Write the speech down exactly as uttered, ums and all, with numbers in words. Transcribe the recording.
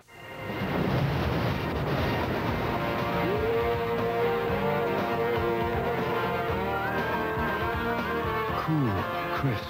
Cool, crisp